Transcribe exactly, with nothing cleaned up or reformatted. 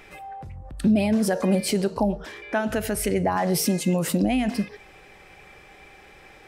menos acometido com tanta facilidade assim, de movimento,